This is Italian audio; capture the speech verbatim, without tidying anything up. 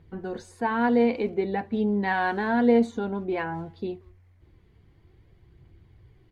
Il dorsale e della pinna anale sono bianchi.